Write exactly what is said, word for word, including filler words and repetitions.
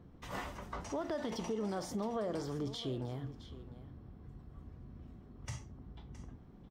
Вот это теперь у нас новое развлечение.